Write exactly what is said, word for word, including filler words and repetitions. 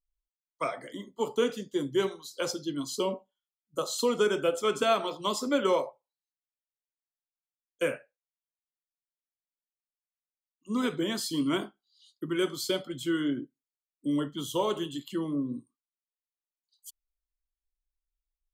praga. É importante entendermos essa dimensão da solidariedade. Você vai dizer, ah, mas o nosso é melhor. É. Não é bem assim, não é? Eu me lembro sempre de um episódio em que um